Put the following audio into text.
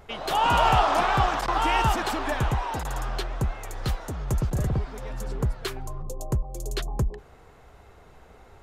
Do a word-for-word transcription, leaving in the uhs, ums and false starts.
Oh, wow, and Dan sits him down.